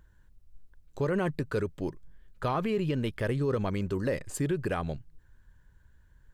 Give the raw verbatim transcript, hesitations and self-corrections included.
கொரநாட்டு கருப்பூர் காவேரி அன்னை கரையோரம் அமைந்துள்ள சிறு கிராமம்.